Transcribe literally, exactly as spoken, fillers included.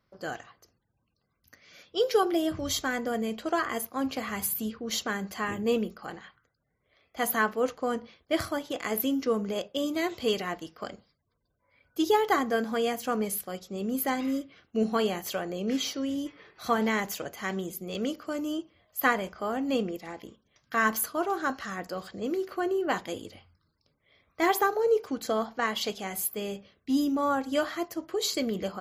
دارد. این جمله هوشمندانه تو را از آنچه هستی هوشمندتر نمی کند. تصور کن بخواهی از این جمله عیناً پیروی کنی. دیگر دندانهایت را مسواک نمیزنی، موهایت را نمیشویی، خانه‌ات را تمیز نمی کنی، سر کار نمی روی، قبض‌ها را هم پرداخت نمی کنی و غیره. در زمانی کوتاه ورشکسته، بیمار یا حتی پشت میله